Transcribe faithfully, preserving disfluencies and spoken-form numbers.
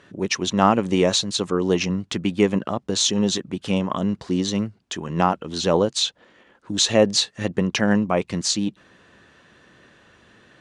which was not of the essence of religion, to be given up as soon as it became unpleasing to a knot of zealots, whose heads had been turned by conceit.